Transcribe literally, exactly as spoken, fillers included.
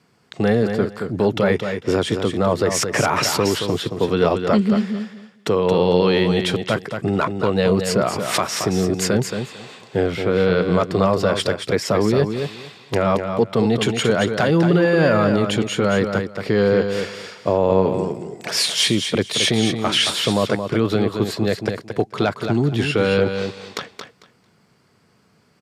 Ne, tak bol to aj zažitok naozaj s krásou, už som si povedal, tak to je niečo tak naplňajúce a fascinujúce, že ma to naozaj až tak presahuje. A potom niečo, čo je aj tajomné a niečo, čo je aj také, o, či pred čím až som mal tak prirodzene chuť si nejak tak pokľaknúť, že